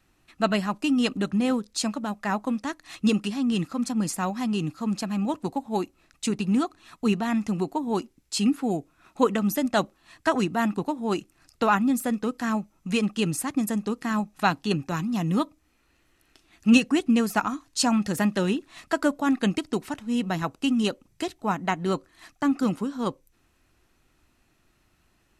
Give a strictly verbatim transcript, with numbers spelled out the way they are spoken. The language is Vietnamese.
Và bài học kinh nghiệm được nêu trong các báo cáo công tác nhiệm kỳ hai nghìn không trăm mười sáu đến hai nghìn không trăm hai mươi mốt của Quốc hội, Chủ tịch nước, Ủy ban Thường vụ Quốc hội, Chính phủ, Hội đồng Dân tộc, các ủy ban của Quốc hội, Tòa án Nhân dân tối cao, Viện Kiểm sát Nhân dân tối cao và Kiểm toán Nhà nước. Nghị quyết nêu rõ trong thời gian tới, các cơ quan cần tiếp tục phát huy bài học kinh nghiệm, kết quả đạt được, tăng cường phối hợp,